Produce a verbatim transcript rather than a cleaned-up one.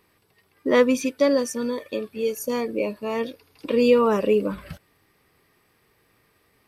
La visita a la zona empieza al viajar río arriba.